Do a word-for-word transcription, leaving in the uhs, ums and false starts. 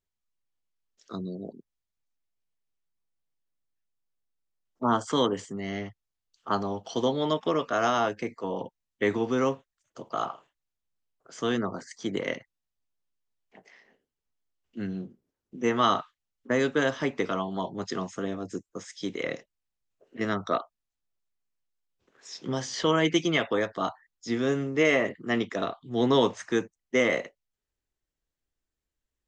あのまあ、そうですね。あの、子供の頃から結構レゴブロックとか、そういうのが好きで、うん。で、まあ、大学入ってからも、まあ、もちろんそれはずっと好きで、で、なんか、しまあ、将来的にはこうやっぱ自分で何かものを作って、